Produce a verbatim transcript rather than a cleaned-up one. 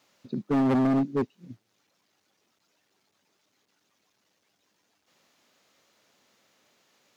to bring them in with you.